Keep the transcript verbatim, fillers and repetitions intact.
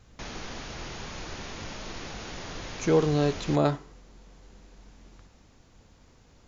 черная тьма